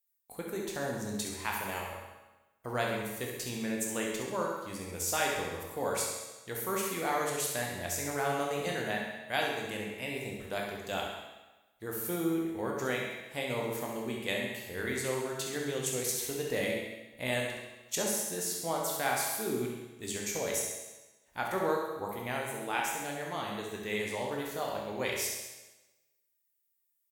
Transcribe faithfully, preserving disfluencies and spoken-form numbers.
quickly turns into half an hour. Arriving fifteen minutes late to work, using the side door of course, your first few hours are spent messing around on the internet rather than getting anything productive done. Your food or drink hangover from the weekend carries over to your meal choices for the day, and just this once fast food is your choice. After work, working out is the last thing on your mind as the day has already felt like a waste.